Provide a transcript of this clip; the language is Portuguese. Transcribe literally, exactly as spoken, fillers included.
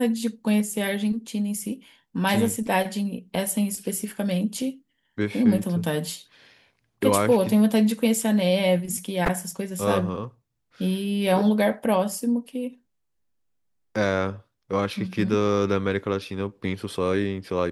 de conhecer a Argentina em si, mas a Sim, cidade, em- essa em especificamente, tenho muita perfeito. vontade. Eu Porque, tipo, acho eu que. tenho vontade de conhecer a neve, esquiar, essas coisas, sabe? Aham. E é um Eu, lugar próximo que. é, eu acho que aqui Uhum. da, da América Latina eu penso só em, sei lá,